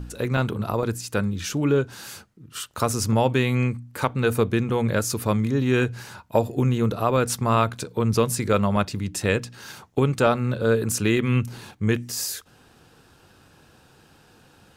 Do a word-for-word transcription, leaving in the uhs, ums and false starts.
England und arbeitet sich dann in die Schule. Krasses Mobbing, kappende Verbindung erst zur Familie, auch Uni und Arbeitsmarkt und sonstiger Normativität und dann äh, ins Leben mit